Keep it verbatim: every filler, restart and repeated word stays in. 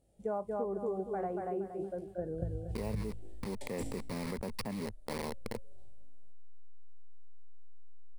Job छोड़ दो, पढ़ाई पढ़ाई फोकस करो। यार वो कहते हैं बट अच्छा नहीं लगता।